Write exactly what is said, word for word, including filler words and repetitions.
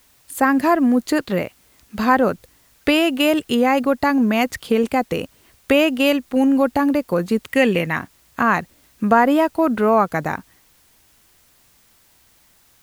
ᱥᱟᱸᱜᱷᱟᱨ ᱢᱩᱪᱟᱹᱫ ᱨᱮ, ᱵᱷᱟᱨᱚᱛ ᱯᱮ ᱜᱮᱞ ᱮᱭᱟᱭ ᱜᱚᱴᱟᱝ ᱢᱮᱪ ᱠᱷᱮᱞ ᱠᱟᱛᱮ ᱯᱮ ᱜᱮᱞ ᱯᱩᱱ ᱜᱚᱴᱟᱝ ᱨᱮᱠᱚ ᱡᱤᱛᱠᱟᱹᱨ ᱞᱮᱱᱟ ᱟᱨ ᱵᱟᱨᱭᱟ ᱠᱚ ᱰᱨᱚ ᱟᱠᱟᱫᱟ ᱾